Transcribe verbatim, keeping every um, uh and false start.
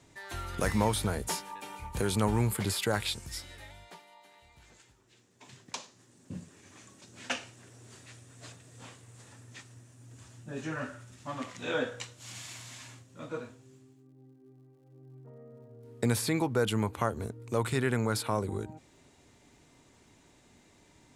Like most nights, there's no room for distractions. Hey, Junior, come on. In a single-bedroom apartment located in West Hollywood,